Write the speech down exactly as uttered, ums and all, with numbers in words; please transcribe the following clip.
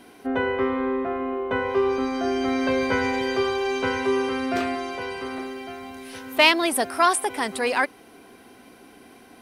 Families across the country are